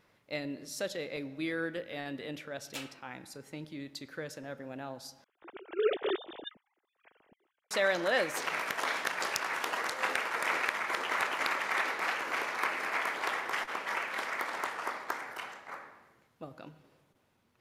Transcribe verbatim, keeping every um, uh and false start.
in such a, a weird and interesting time. So thank you to Chris and everyone else. Sarah and Liz. Welcome.